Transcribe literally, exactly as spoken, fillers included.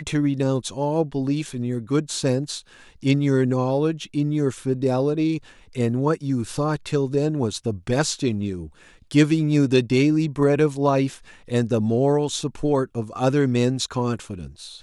to renounce all belief in your good sense, in your knowledge, in your fidelity, and what you thought till then was the best in you, giving you the daily bread of life and the moral support of other men's confidence.